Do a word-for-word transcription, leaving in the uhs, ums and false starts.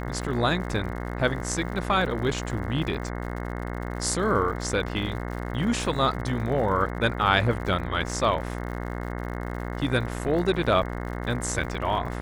Mister Langton, having signified a wish to read it, "Sir," said he, "you shall not do more than I have done myself." He then folded it up and sent it off.